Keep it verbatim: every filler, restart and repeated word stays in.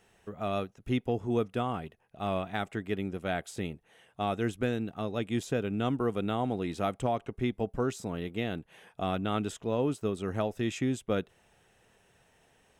uh, the people who have died uh, after getting the vaccine. Uh, there's been, uh, like you said, a number of anomalies. I've talked to people personally, again, uh, non-disclosed, those are health issues, but